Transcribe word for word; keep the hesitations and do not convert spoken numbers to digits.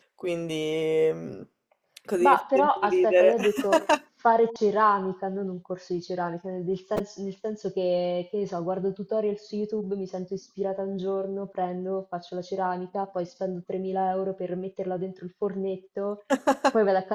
Quindi mm, così Ma però senti aspetta, lei ridere. ha detto fare ceramica, non un corso di ceramica, nel senso, nel senso che, che ne so, guardo tutorial su YouTube, mi sento ispirata un giorno, prendo, faccio la ceramica, poi spendo tremila euro per metterla dentro il fornetto, poi vado a